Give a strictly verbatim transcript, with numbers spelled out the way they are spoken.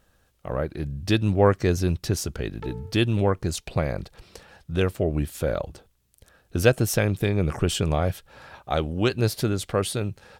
All right, it didn't work as anticipated. It didn't work as planned. Therefore, we failed. Is that the same thing in the Christian life? I witnessed to this person